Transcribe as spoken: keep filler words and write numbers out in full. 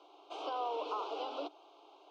So, uh, and then we